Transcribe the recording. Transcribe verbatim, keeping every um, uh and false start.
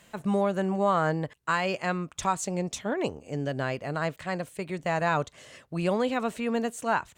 have more than one, I am tossing and turning in the night, and I've kind of figured that out. We only have a few minutes left.